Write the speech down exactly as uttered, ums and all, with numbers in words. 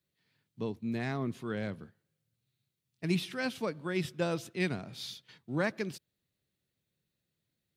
both now and forever. And he stressed what grace does in us. Reconcile